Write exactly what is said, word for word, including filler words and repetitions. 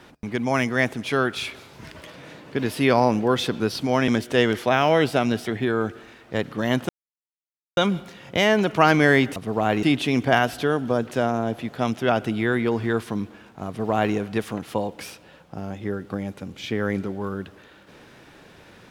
Good morning, Grantham Church. Good to see you all in worship this morning. Miz David Flowers. I'm Mister here at Grantham, and the primary variety teaching pastor. But uh, if you come throughout the year, you'll hear from a variety of different folks uh, here at Grantham sharing the word.